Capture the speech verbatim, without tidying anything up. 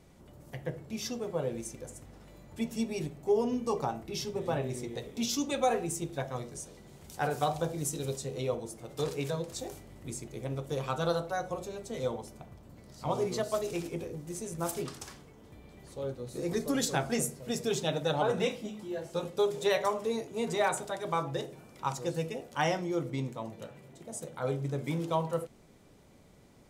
একটা টিস্যু পেপারের রিসিট আছে, পৃথিবীর কোন দোকান টিস্যু পেপারের রিসিট দেয়? টিস্যু পেপারের রিসিট রাখা হইতেছে, আর বাদ বাকি রিসিটের হচ্ছে এই অবস্থা। তো এটা হচ্ছে রিসিট, এখানটাতে হাজার হাজার টাকা খরচ হয়ে যাচ্ছে, এই অবস্থা। আমাদের হিসাব পাতি এটা দিস ইজ নাথিং। সরি দোস্ত, এগুলি তুলিস না প্লিজ, প্লিজ তুলিস না, এটা দেওয়ার হবে। দেখি কি আছে তোর, তোর যে অ্যাকাউন্টে নিয়ে যে আছে তাকে বাদ দে। আজকে থেকে I am your bin counter, ঠিক আছে? I will be the bin counter.